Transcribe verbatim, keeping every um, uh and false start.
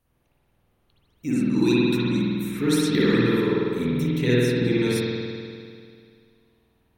is going to be first year in D K A D S winners